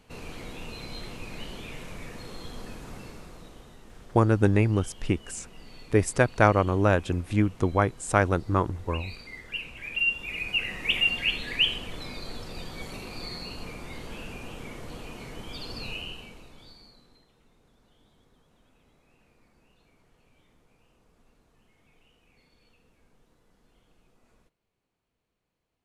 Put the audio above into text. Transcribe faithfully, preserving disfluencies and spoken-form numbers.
One of the nameless peaks. They stepped out on a ledge and viewed the white, silent mountain world.